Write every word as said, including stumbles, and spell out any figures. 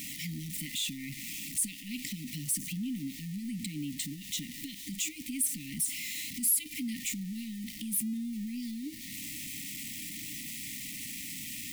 I love that show. So I can't pass opinion on it. I really do need to watch it. But the truth is, guys, the supernatural world is more real